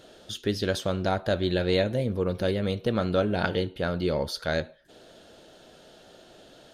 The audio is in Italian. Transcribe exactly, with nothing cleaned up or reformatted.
Sospese la sua andata a Villa Verde e involontariamente mandò all'aria il piano di Oscar.